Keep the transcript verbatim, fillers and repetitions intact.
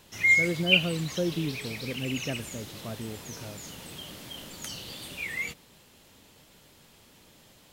There is no home so beautiful that it may be devastated by the awful curse.